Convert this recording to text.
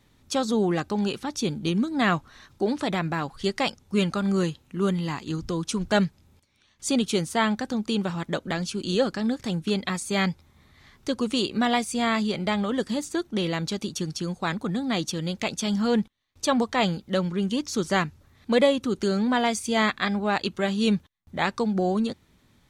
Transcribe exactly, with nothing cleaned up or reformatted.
Cho dù là công nghệ phát triển đến mức nào, cũng phải đảm bảo khía cạnh quyền con người luôn là yếu tố trung tâm. Xin được chuyển sang các thông tin và hoạt động đáng chú ý ở các nước thành viên a sê an. Thưa quý vị, Malaysia hiện đang nỗ lực hết sức để làm cho thị trường chứng khoán của nước này trở nên cạnh tranh hơn trong bối cảnh đồng ringgit sụt giảm. Mới đây, Thủ tướng Malaysia Anwar Ibrahim đã công bố những